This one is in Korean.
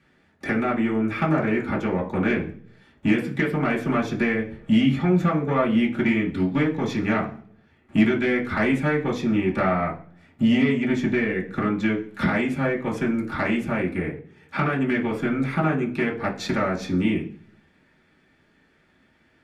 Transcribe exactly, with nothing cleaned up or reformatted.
데나리온 하나를 가져왔거늘 예수께서 말씀하시되 이 형상과 이 글이 누구의 것이냐? 이르되 가이사의 것이니이다. 이에 이르시되 그런즉 가이사의 것은 가이사에게 하나님의 것은 하나님께 바치라 하시니